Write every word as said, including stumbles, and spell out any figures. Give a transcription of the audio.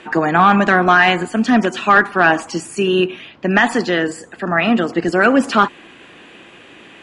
going on with our lives. Sometimes it's hard for us to see the messages from our angels because they're always talking